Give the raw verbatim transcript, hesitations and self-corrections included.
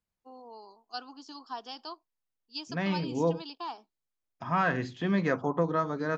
ओ, और वो किसी को खा जाए तो? ये सब नहीं तुम्हारी वो, हिस्ट्री में लिखा है? हाँ हिस्ट्री में क्या, फोटोग्राफ वगैरह